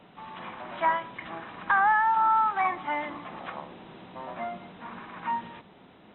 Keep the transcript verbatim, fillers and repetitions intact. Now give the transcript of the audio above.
Jack